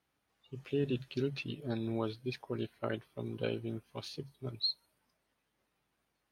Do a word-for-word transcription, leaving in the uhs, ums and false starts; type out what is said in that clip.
He pleaded guilty and was disqualified from diving for six months.